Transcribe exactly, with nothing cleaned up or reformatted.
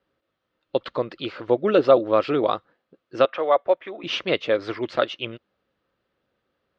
Odkąd ich w ogóle zauważyła, zaczęła popiół i śmiecie zrzucać im.